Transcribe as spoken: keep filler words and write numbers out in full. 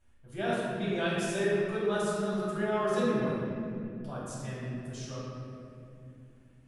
If you ask me, I'd say that it couldn't last another three hours anyway, replied Stanley with a shrug.